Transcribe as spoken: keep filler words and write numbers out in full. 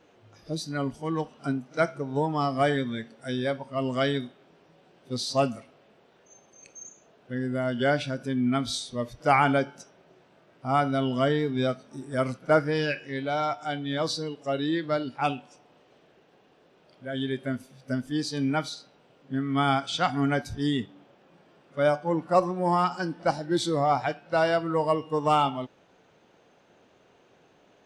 حسن الخلق أن تكظم غيظك، أن يبقى الغيظ في الصدر، فإذا جاشت النفس وافتعلت هذا الغيظ يرتفع إلى أن يصل قريب الحلق لأجل تنفيس النفس مما شحنت فيه، فيقول كظمها أن تحبسها حتى يبلغ الكظام.